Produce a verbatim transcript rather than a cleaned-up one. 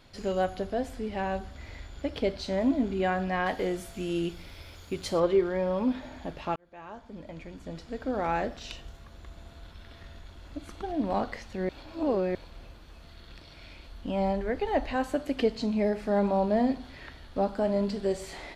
To the left of us we have the kitchen, and beyond that is the utility room, a powder bath, and entrance into the garage. Let's go and walk through. Oh. And we're going to pass up the kitchen here for a moment, walk on into this